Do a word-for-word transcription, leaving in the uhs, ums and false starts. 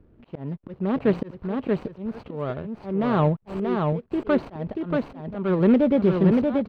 with mattresses with mattresses in store, and now and now fifty percent fifty percent number limited edition limited